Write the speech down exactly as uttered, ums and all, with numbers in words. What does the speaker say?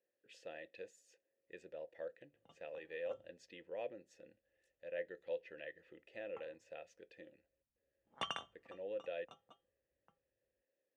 scientists Isabel Parkin, Sally Vale, and Steve Robinson at Agriculture and Agri-Food Canada in Saskatoon. The canola died